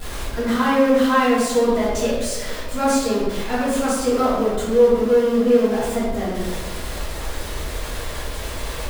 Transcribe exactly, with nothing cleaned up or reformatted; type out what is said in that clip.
and higher and higher soared their tips, thrusting, ever thrusting upward toward the whirling wheel that fed them.